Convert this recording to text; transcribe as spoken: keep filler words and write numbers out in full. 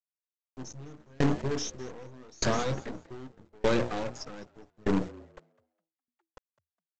His new friend pushed the other aside and pulled the boy outside with him.